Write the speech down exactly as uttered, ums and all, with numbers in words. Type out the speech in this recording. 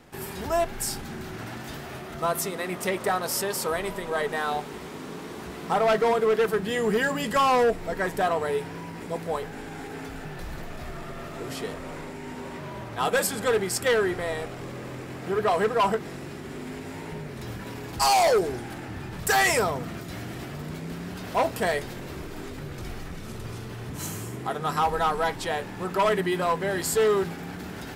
Flipped. Not seeing any takedown assists or anything right now. How do I go into a different view? Here we go. That guy's dead already. No point. Oh, shit. Now, this is going to be scary, man. Here we go. Here we go. Oh! Damn! Okay. I don't know how we're not wrecked yet. We're going to be, though, very soon.